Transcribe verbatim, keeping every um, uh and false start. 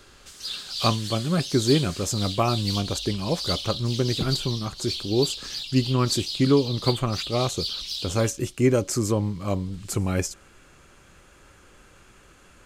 Ähm, wann immer ich gesehen habe, dass in der Bahn jemand das Ding aufgehabt hat, nun bin ich eins Komma fünfundachtzig groß, wiege neunzig Kilo und komme von der Straße. Das heißt, ich gehe da zu so einem, ähm, zumeist